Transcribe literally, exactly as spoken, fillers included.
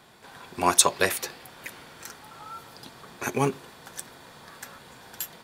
my top left, that one,